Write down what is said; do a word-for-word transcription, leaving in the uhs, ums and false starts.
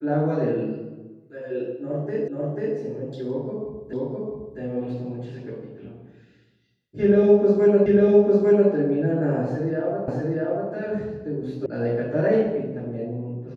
el agua del, del norte, norte, si no me equivoco, me equivoco, también me gustó mucho ese capítulo. Y luego, pues bueno, y luego, pues bueno, termina la serie Avatar, la serie Avatar, te gustó la de Katara y, y también, pues